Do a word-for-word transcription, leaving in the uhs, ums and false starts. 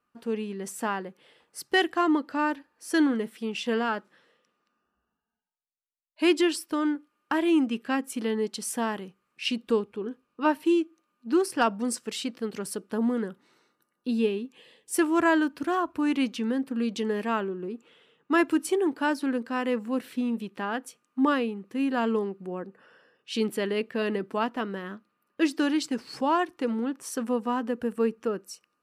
datoriile sale. Sper ca măcar să nu ne fi înșelat. Hagerstone are indicațiile necesare și totul va fi dus la bun sfârșit într-o săptămână. Ei se vor alătura apoi regimentului generalului, mai puțin în cazul în care vor fi invitați mai întâi la Longbourn, și înțeleg că nepoata mea își dorește foarte mult să vă vadă pe voi toți.